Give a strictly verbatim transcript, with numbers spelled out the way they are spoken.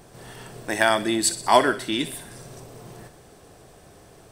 They have these outer teeth